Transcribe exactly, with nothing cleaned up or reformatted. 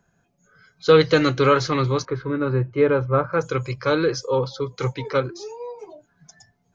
Su hábitat natural son los bosques húmedos de tierras bajas tropicales o subtropicales.